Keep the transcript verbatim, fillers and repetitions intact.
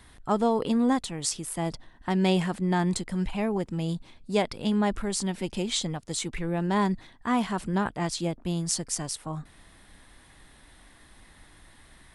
Although in letters, he said, I may have none to compare with me, yet in my personification of the superior man, I have not as yet been successful.